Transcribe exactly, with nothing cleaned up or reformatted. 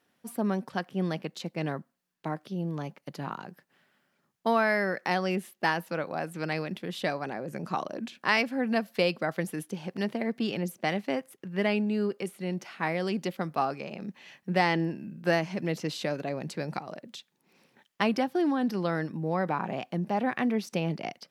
someone clucking like a chicken or barking like a dog. Or at least that's what it was when I went to a show when I was in college. I've heard enough vague references to hypnotherapy and its benefits that I knew it's an entirely different ballgame than the hypnotist show that I went to in college. I definitely wanted to learn more about it and better understand it.